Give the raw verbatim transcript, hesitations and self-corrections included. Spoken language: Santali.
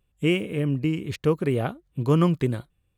ᱮ ᱮᱢ ᱰᱤ ᱥᱴᱚᱠ ᱨᱮᱭᱟᱜ ᱜᱚᱱᱚᱝ ᱛᱤᱱᱟᱹᱜ ?